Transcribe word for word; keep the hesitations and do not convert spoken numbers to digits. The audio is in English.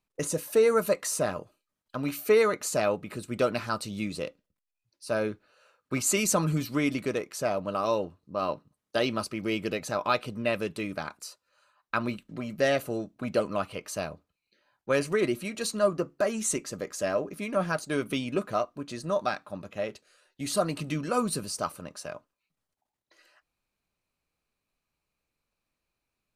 It's a fear of Excel, and we fear Excel because we don't know how to use it. So we see someone who's really good at Excel and we're like, oh, well, they must be really good at Excel. I could never do that. And we, we therefore, we don't like Excel. Whereas really, if you just know the basics of Excel, if you know how to do a V lookup, which is not that complicated, you suddenly can do loads of stuff in Excel.